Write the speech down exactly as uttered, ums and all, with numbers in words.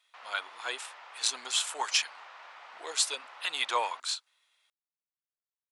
My life is a misfortune, worse than any dog's.